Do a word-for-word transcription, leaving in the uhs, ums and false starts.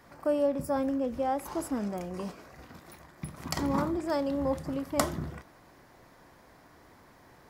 आपको ये designing ideas पसंद आएंगे। तमाम डिज़ाइनिंग मुख्तलिफ है।